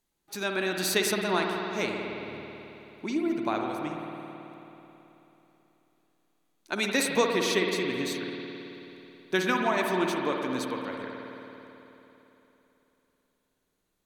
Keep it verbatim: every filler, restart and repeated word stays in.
to them, and he'll just say something like, hey, will you read the Bible with me? I mean, this book has shaped human history. There's no more influential book than this book right here.